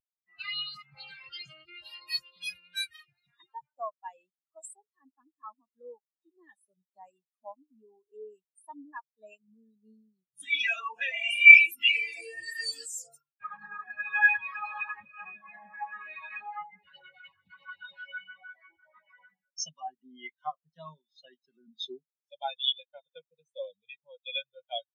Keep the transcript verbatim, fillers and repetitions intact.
อันดับต่อไปขอเชิญท่านฟังข่าวรอบโลกที่น่าสนใจของ วี โอ เอ สำหรับแรงมือนี้ วี โอ เอ Newsสบายดีข้าพเจ้าไซเจริญสุขสบายดีและข้าพเจ้าพุทธสอนมณีพรเจริญประภา